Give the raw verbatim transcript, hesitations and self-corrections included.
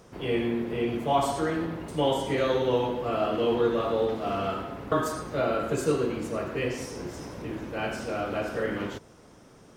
in in fostering small-scale, low, uh, lower-level uh, uh, facilities like this. Is, is, that's uh, that's very much.